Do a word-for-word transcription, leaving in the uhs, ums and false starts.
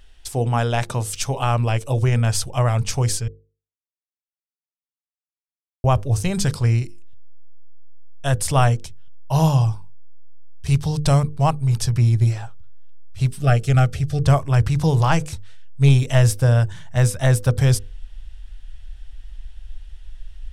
for my lack of cho- um, like awareness around choices. Up authentically, it's like, oh, people don't want me to be there. People like, you know, people don't like, people like me as the, as, as the person